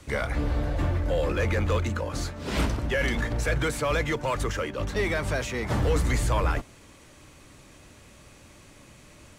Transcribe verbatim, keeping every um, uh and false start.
A legenda igaz. Gyerünk, szedd össze a legjobb harcosaidat. Igen, felség. Hozd vissza a lány.